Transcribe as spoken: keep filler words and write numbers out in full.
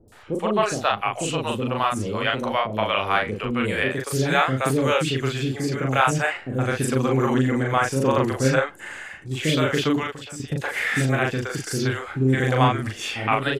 Fotbalista a osobnost domácího Jankova Pavel Hajk doplňuje. Je to středa, nás to bude lepší, protože všichni musíme do práce a takže se potom budou hodit minimálně s toho autobusem. Když už to nevyšlo kvůli počasí, tak jsme rádi, že to je v středu, kdy my to máme blíž. A v